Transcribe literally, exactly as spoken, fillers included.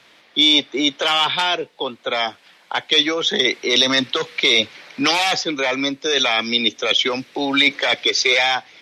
y, y trabajar contra aquellos eh, elementos que no hacen realmente de la administración pública que sea